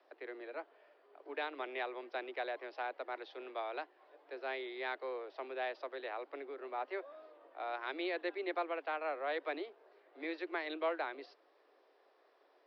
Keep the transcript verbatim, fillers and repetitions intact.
साथीहरू मिलेर उडान भन्ने एल्बम चाहिँ निकालेका थियौँ। सायद तपाईँहरूले सुन्नुभयो होला। त्यो चाहिँ यहाँको समुदाय सबैले हेल्प पनि गर्नुभएको थियो। हामी यद्यपि नेपालबाट टाढा रहे पनि म्युजिकमा इन्भल्भ हामी